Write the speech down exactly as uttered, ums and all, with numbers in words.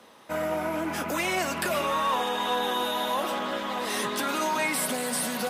We'll go through the wastelands, through the